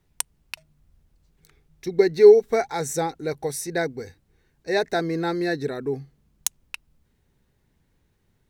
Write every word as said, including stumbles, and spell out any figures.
Tugbedzewo ƒe azã le kɔsiɖagbe eya ta mina míadzra ɖo.